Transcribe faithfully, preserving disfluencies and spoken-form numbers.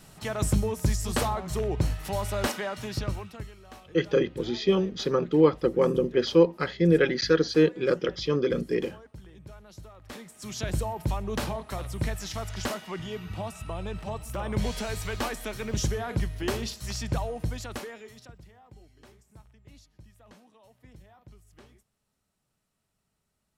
Ja, das muss ich so sagen, so. Forza ist fertig, heruntergeladen. Esta disposición se mantuvo hasta cuando empezó a generalizarse la tracción delantera. Zu scheiß Opfern und Hocker, du kennst den Schwarzgeschmack von jedem Postmann in Potsdam. Deine Mutter ist Weltmeisterin im Schwergewicht, sie steht auf mich, als wäre ich ein Thermomix, nachdem ich dieser Hure auf ihr Herpes